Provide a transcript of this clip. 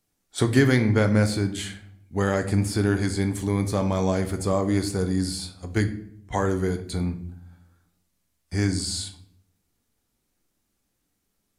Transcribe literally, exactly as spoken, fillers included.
So giving that message where I consider his influence on my life, it's obvious that he's a big part of it, and his